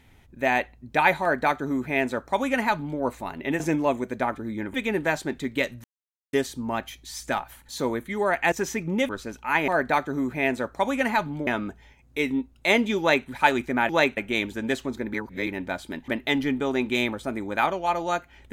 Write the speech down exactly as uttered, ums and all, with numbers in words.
that diehard Doctor Who fans are probably going to have more fun and is in love with the Doctor Who universe. Big investment to get this much stuff. So if you are as a significant as I am, Doctor Who fans are probably going to have more in, and you like highly thematic like games, then this one's going to be a great investment. An engine building game or something without a lot of luck,